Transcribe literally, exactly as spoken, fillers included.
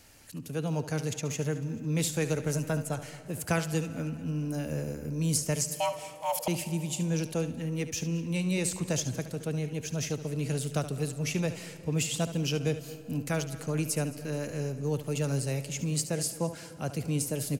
No to wiadomo, każdy chciał się mieć swojego reprezentanta w każdym ministerstwie. W tej chwili widzimy, że to nie, nie, nie jest skuteczne, tak? to, to nie, nie przynosi odpowiednich rezultatów, więc musimy pomyśleć nad tym, żeby każdy koalicjant był odpowiedzialny za jakieś ministerstwo, a tych ministerstw nie